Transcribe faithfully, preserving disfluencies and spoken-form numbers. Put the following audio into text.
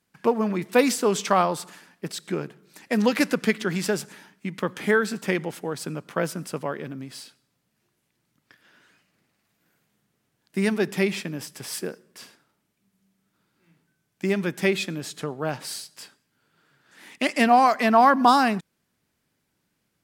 But when we face those trials, it's good. And look at the picture. He says, he prepares a table for us in the presence of our enemies. The invitation is to sit. The invitation is to rest. In our, in our minds,